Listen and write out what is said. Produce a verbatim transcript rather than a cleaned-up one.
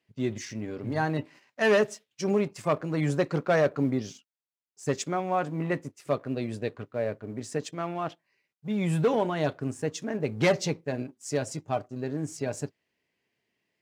diye düşünüyorum. Yani evet, Cumhur İttifakı'nda yüzde kırka yakın bir seçmen var. Millet İttifakı'nda yüzde kırka yakın bir seçmen var. Bir yüzde ona yakın seçmen de gerçekten siyasi partilerin siyaset